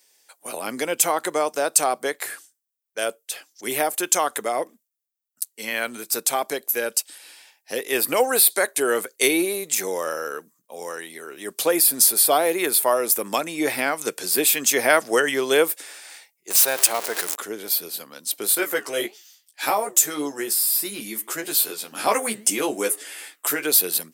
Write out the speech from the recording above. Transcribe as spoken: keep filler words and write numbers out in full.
Well, I'm going to talk about that topic that we have to talk about, and it's a topic that is no respecter of age or or your your place in society as far as the money you have, the positions you have, where you live. It's that topic of criticism, and specifically how to receive criticism. How do we deal with criticism?